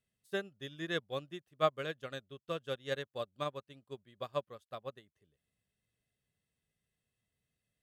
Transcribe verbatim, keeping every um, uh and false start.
ସେନ୍ ଦିଲ୍ଲୀରେ ବନ୍ଦୀ ଥିବାବେଳେ ଜଣେ ଦୂତ ଜରିଆରେ ପଦ୍ମାବତୀଙ୍କୁ ବିବାହ ପ୍ରସ୍ତାବ ଦେଇଥିଲେ।